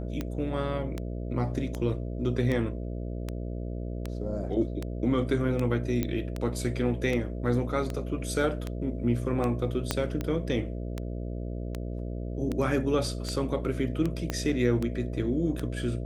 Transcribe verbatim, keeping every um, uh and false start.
e com a matrícula do terreno. Certo. O, o meu terreno ainda não vai ter, pode ser que não tenha, mas no caso tá tudo certo, me informaram que tá tudo certo, então eu tenho. O, a regulação com a prefeitura, o que, que seria o I P T U que eu preciso